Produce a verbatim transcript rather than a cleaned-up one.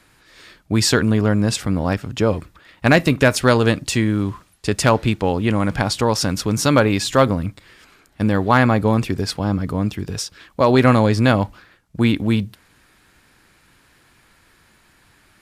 We certainly learn this from the life of Job. And I think that's relevant to to tell people, you know, in a pastoral sense, when somebody is struggling and they're, why am I going through this? Why am I going through this? Well, we don't always know. We we